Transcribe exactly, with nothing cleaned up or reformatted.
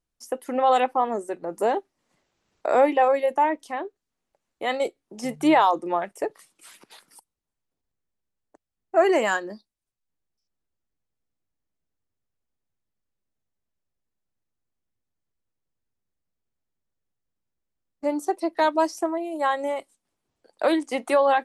işte turnuvalara falan hazırladı. Öyle öyle derken yani ciddiye aldım artık. Öyle yani. Tenise tekrar başlamayı yani öyle ciddi olarak